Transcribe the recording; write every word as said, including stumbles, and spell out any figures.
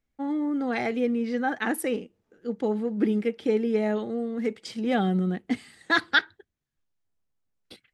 Não, não é alienígena assim, o povo brinca que ele é um reptiliano, né.